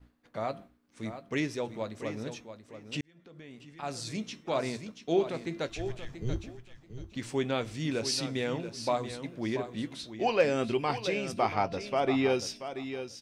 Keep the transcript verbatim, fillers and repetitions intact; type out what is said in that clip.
fui preso e autuado em flagrante. Tivemos também, às vinte e quarenta, outra tentativa de roubo, que foi na Vila Simeão, Barros Ipueira, Picos. O Leandro Martins, Barradas Farias.